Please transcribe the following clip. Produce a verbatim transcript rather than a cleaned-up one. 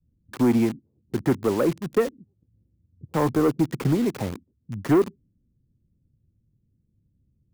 ingredient for good relationships, it's our ability to communicate. Good